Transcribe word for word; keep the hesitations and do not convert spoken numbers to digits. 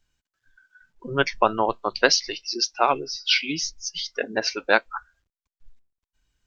Unmittelbar nord-nordwestlich dieses Tales schließt sich der Nesselberg an.